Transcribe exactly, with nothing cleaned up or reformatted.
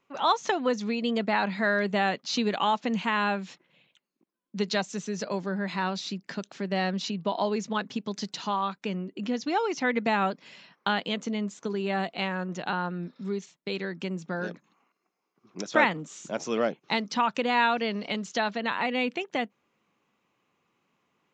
Also was reading about her that she would often have the justices over her house. She'd cook for them. She'd always want people to talk. And because we always heard about uh, Antonin Scalia and um, Ruth Bader Ginsburg. Yeah. That's friends. Right. Absolutely right. And talk it out and, and stuff. And I, and I think that